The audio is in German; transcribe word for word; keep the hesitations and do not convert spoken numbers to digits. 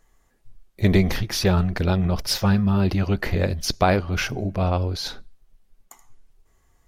In den Kriegsjahren gelang noch zweimal die Rückkehr ins bayerische Oberhaus.